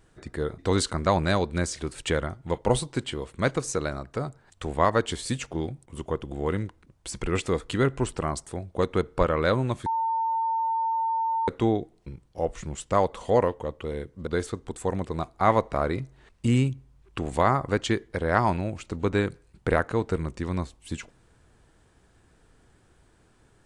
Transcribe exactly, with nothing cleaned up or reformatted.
Този скандал не е от днес или от вчера. Въпросът е, че в метавселената това вече всичко, за което говорим, се превръща в киберпространство, което е паралелно на което общността от хора, която е действат под формата на аватари, и това вече реално ще бъде пряка алтернатива на всичко.